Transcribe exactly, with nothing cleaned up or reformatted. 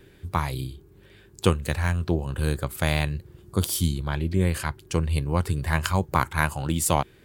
ไปจนกระทั่งตัวของเธอกับแฟนก็ขี่มาเรื่อยๆครับจนเห็นว่าถึงทางเข้าปากทางของรีสอร์ท